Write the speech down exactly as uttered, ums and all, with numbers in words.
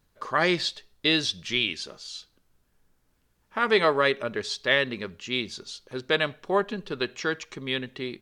Christ is Jesus. Having a right understanding of Jesus has been important to the church community